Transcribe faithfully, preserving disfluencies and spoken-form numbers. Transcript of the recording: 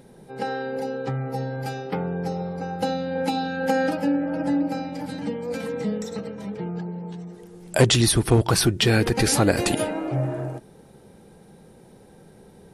أجلس فوق سجادة صلاتي